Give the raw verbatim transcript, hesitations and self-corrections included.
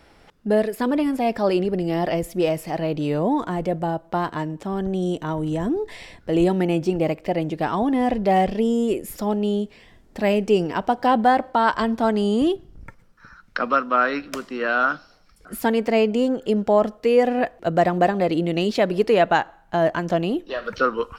Bersama dengan saya kali ini pendengar S B S Radio, ada Bapak Anthony Aouyang. Beliau Managing Director dan juga Owner dari Sony Trading. Apa kabar Pak Anthony? Kabar baik Bu Tia. Sony Trading importir barang-barang dari Indonesia, begitu ya Pak uh, Anthony? Ya betul Bu.